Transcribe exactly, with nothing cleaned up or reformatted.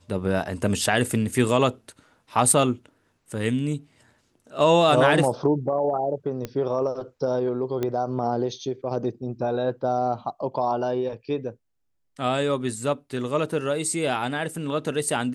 طب انت مش عارف ان في غلط حصل؟ فاهمني؟ اه انا اه عارف. المفروض بقى هو عارف ان في غلط، آه، يقول لكم يا جدعان معلش في واحد اتنين تلاتة حقكم عليا كده. ايوه بالظبط، الغلط الرئيسي انا عارف ان الغلط الرئيسي عندنا